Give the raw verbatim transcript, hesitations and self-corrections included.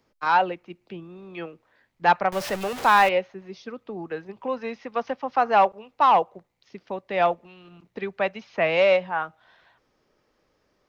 pallet, pinho, dá para você montar essas estruturas. Inclusive, se você for fazer algum palco, se for ter algum trio pé de serra,